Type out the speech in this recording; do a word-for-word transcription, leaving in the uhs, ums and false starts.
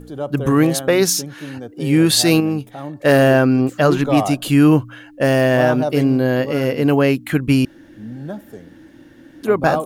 the brewing space using um, L G B T Q um, in uh, in a way could be nothing. Bad